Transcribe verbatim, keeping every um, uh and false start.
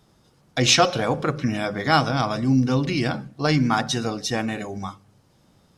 Això treu per primera vegada a la llum del dia la imatge del gènere humà.